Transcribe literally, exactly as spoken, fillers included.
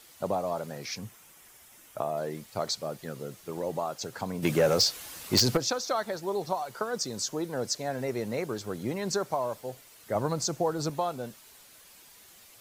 about automation. Uh, he talks about, you know, the, the robots are coming to get us. He says, but such talk has little ta- currency in Sweden or its Scandinavian neighbors, where unions are powerful, government support is abundant,